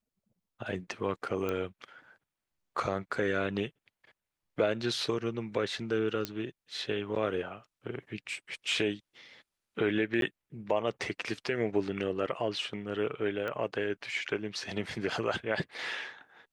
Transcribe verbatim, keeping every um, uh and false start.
Haydi bakalım. Kanka yani bence sorunun başında biraz bir şey var ya. Üç, üç şey öyle bir bana teklifte mi bulunuyorlar? Al şunları öyle adaya düşürelim seni mi diyorlar yani.